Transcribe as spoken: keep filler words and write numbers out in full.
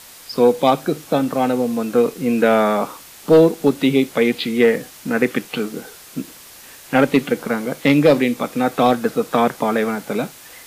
So Pakistan இராணுவம் வந்து இந்த போர் ஒத்திகை பயிற்சியை நடைபெற்று நடத்திட்டு இருக்கிறாங்க. எங்க அப்படின்னு பார்த்தோன்னா தார் டிச தார் பாலைவனத்துல